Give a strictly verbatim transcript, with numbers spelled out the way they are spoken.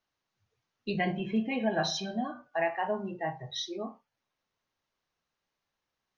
Identifica i relaciona per a cada unitat d'acció